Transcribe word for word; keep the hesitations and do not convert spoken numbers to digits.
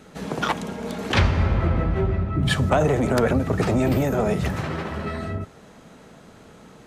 Su padre vino a verme porque tenía miedo de ella.